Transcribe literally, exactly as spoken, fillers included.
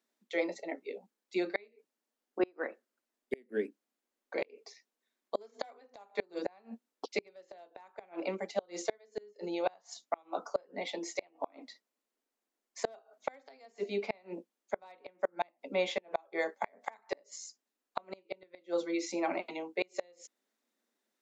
during this interview. Do you agree? We agree. We agree. Great. Well, let's start with Doctor Liu then, to give us a background on infertility services in the U S from a clinician standpoint. So first, I guess, if you can provide information about your prior practice. How many individuals were you seeing on an annual basis?